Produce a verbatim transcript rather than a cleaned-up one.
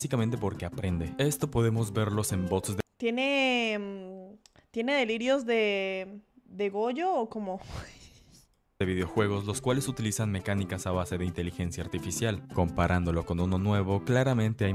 básicamente porque aprende. Esto podemos verlos en bots de... ¿Tiene... ¿Tiene delirios de... de Goyo o cómo? de videojuegos, los cuales utilizan mecánicas a base de inteligencia artificial. Comparándolo con uno nuevo, claramente hay